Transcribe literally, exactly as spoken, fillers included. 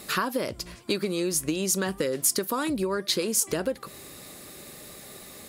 have it. You can use these methods to find your Chase debit card.